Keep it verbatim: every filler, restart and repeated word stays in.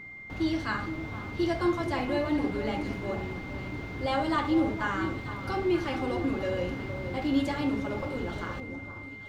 พี่คะพี่ก็ต้องเข้าใจด้วยว่าหนูดูแลกี่คนแล้วเวลาที่หนูตามก็ไม่มีใครเคารพหนูเลยและทีนี้จะให้หนูเคารพคนอื่นเหรอคะ